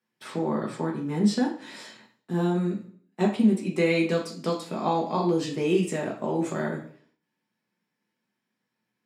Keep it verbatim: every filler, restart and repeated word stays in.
voor, voor die mensen. Um, heb je het idee dat, dat we al alles weten over